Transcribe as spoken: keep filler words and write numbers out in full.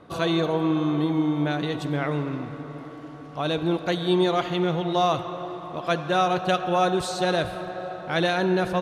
خير مما يجمعون. قال ابن القيم رحمه الله: وقد دارت أقوال السلف على أن